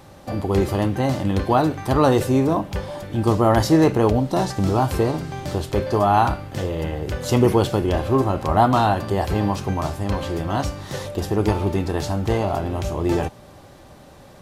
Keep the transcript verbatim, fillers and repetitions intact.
un poco diferente, en el cual Carol ha decidido incorporar una serie de preguntas que me va a hacer respecto a eh, siempre puedes practicar surf, al programa, qué hacemos, cómo lo hacemos y demás, que espero que resulte interesante o al menos o divertido.